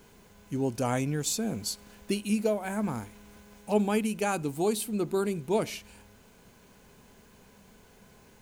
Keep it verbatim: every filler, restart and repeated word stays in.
You will die in your sins. The ego am I. Almighty God, the voice from the burning bush.